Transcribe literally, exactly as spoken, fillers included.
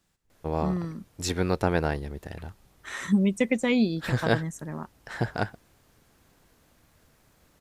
のはうん。自分のためなんやみたいな。めちゃくちゃいい言い方だね、それは。